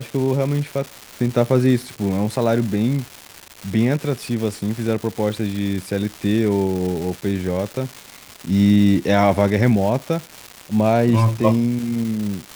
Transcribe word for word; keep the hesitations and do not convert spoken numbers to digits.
Acho que eu vou realmente fa- tentar fazer isso. Tipo, é um salário bem, bem atrativo, assim. Fizeram proposta de C L T ou, ou P J. E é a vaga é remota, mas Ó, top. tem.